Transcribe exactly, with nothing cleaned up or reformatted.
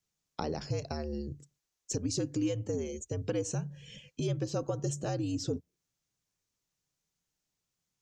a la, al servicio al cliente de esta empresa y empezó a contestar y su